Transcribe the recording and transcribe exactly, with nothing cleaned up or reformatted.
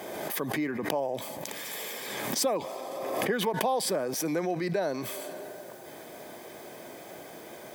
from Peter to Paul. So, here's what Paul says, and then we'll be done.